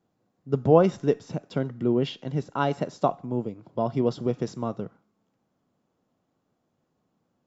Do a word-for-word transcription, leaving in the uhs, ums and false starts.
The boy's lips had turned bluish and his eyes had stopped moving while he was with his mother.